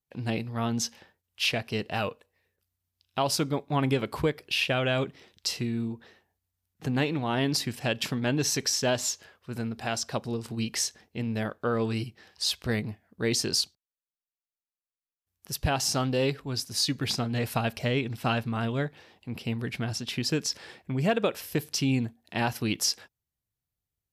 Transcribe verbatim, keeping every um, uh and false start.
Night and Runs. Check it out. I also want to give a quick shout out to the Nighton Lions, who've had tremendous success within the past couple of weeks in their early spring races. This past Sunday was the Super Sunday five K and five miler in Cambridge, Massachusetts, and we had about fifteen athletes.